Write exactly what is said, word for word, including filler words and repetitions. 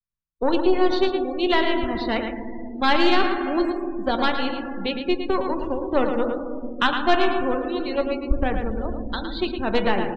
ঐতিহাসিক মুনিলালের ভাষায় মারিয়াম উজ জামানির ব্যক্তিত্ব ও সৌন্দর্য আকবরের ধর্মীয় নিরপেক্ষতার জন্য আংশিকভাবে দায়ী।